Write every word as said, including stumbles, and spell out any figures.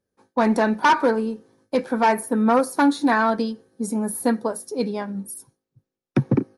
When done properly, it provides the most functionality using the simplest idioms.